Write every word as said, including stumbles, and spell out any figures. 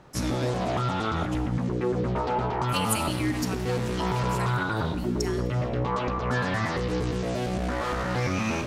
Hey, it's Amy here to talk about the incredible work being done.